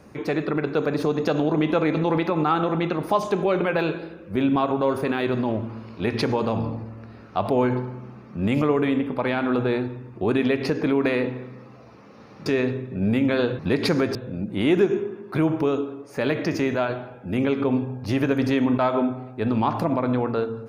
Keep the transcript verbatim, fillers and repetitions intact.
ചരിത്രമെടുത്ത് പരിശോധിച്ച നൂറ് മീറ്റർ, ഇരുന്നൂറ് മീറ്റർ, നാനൂറ് metre first gold medal Wilma റുഡോൾഫിനായിരുന്നു. ലക്ഷ്യബോധം. അപ്പോൾ നിങ്ങളോട് എനിക്ക് പറയാനുള്ളത്, ഒരു ലക്ഷ്യത്തിലൂടെ നിങ്ങൾ ലക്ഷ്യം വെച്ച് ഏത് ഗ്രൂപ്പ് സെലക്ട് ചെയ്താൽ നിങ്ങൾക്കും ജീവിത വിജയമുണ്ടാകും എന്ന് മാത്രം പറഞ്ഞുകൊണ്ട്